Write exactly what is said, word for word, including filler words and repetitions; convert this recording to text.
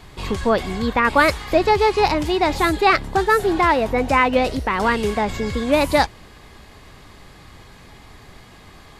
突破一亿大关。随着这支 M V 的上架，官方频道也增加约一百万名的新订阅者。